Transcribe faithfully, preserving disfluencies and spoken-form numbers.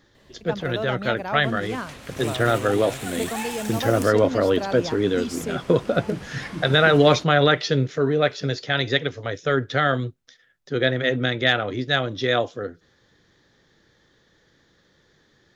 Spitzer in a Democratic primary. That didn't turn out very well for me. Didn't turn out very well for Elliot Spitzer either, as we know. And then I lost my election for re-election as county executive for my third term to a guy named Ed Mangano. He's now in jail for